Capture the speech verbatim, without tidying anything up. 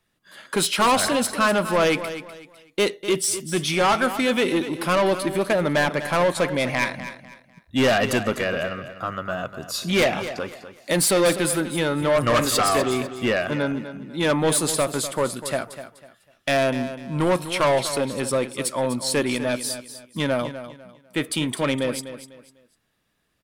Because Charleston is kind of like, it. it's the geography of it, it kind of looks, if you look at it on the map, it kind of looks like Manhattan. Yeah, I did look at it on, on the map. It's yeah, it's like, and so like there's the you know north, north end of the city, yeah, and then you know most of the stuff is towards the tip, and North Charleston is like its own city, and that's you know fifteen, twenty minutes